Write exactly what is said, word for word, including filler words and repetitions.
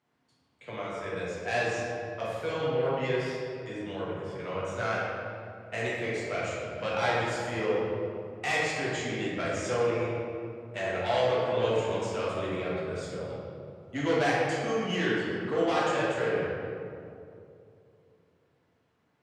Come on, say this, as a film, Morbius is Morbius, you know, it's not anything special, but I just feel extra cheated by Sony and all the promotional stuff leading up to this film. You go back two years, go watch that trailer.